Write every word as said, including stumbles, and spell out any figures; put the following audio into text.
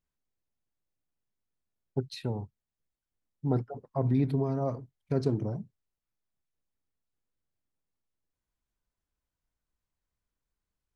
अच्छा, मतलब अभी तुम्हारा क्या चल रहा है?